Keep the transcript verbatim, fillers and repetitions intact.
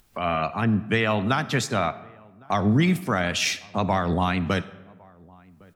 uh, unveil not just a, a refresh of our line, but